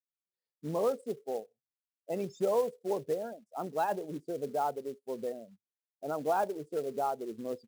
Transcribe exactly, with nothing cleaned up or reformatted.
merciful, and he shows forbearance. I'm glad that we serve a God that is forbearing, and I'm glad that we serve a God that is merciful.